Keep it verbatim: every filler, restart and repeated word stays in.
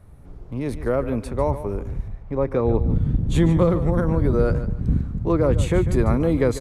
He just grabbed it and took off with it. He like that little June bug worm. Look at that. Look, I choked it. I know you guys